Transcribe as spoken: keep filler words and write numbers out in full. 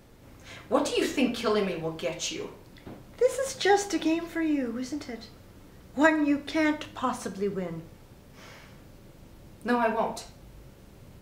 What do you think killing me will get you? This is just a game for you, isn't it? One you can't possibly win. No, I won't.